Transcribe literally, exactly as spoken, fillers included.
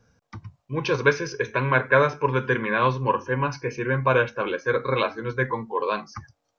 Muchas veces están marcadas por determinados morfemas que sirven para establecer relaciones de concordancia.